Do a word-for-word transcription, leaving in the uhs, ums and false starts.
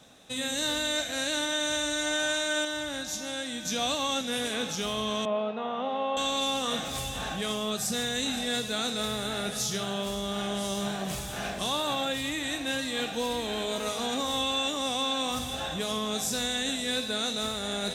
جان جانان یا سید الاتشان آینه قرآن یا سید الاتشان